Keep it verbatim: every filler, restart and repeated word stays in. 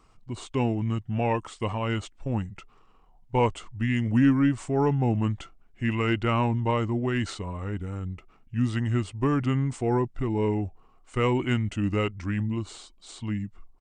the stone that marks the highest point. But, being weary for a moment, he lay down by the wayside, and, using his burden for a pillow, fell into that dreamless sleep.